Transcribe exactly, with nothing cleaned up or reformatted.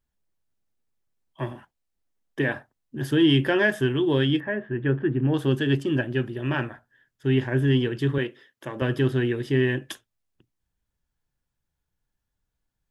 哦，对啊，所以刚开始如果一开始就自己摸索，这个进展就比较慢嘛，所以还是有机会找到，就是有些